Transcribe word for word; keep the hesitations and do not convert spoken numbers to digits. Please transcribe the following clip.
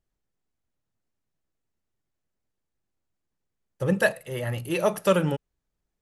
طب انت يعني ايه اكتر